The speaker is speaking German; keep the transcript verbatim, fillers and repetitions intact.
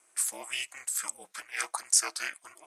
vorwiegend für Open-Air-Konzerte und